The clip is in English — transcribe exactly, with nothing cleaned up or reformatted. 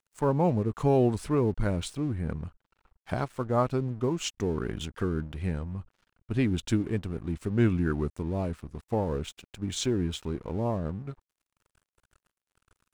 For a moment a cold thrill passed through him. Half-forgotten ghost stories occurred to him, but he was too intimately familiar with the life of the forest to be seriously alarmed.